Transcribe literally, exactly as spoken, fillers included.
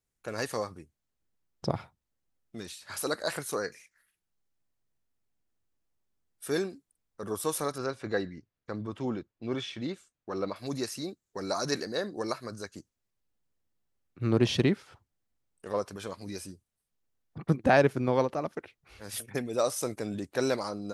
كان هيفا وهبي. صح. مش هسألك آخر سؤال. فيلم الرصاصة لا تزال في جيبي كان بطولة نور الشريف ولا محمود ياسين ولا عادل إمام ولا أحمد زكي؟ نور الشريف. غلط يا باشا، محمود ياسين. كنت عارف انه غلط على فكرة. الفيلم ده أصلا كان بيتكلم عن